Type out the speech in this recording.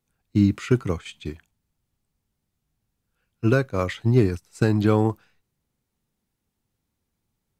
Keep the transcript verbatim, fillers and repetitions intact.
i przykrości. Lekarz nie jest sędzią